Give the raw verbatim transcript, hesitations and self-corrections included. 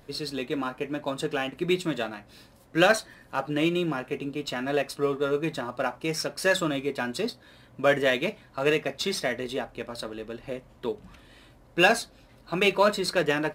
Services लेके market में कौन से क्लाइंट के बीच में जाना है। प्लस आप नई नई मार्केटिंग के चैनल एक्सप्लोर करोगे जहां पर आपके सक्सेस होने के चांसेस बढ़ जाएंगे अगर एक अच्छी स्ट्रैटेजी आपके पास अवेलेबल है तो। प्लस हमें एक और चीज़ का ध्यान रखना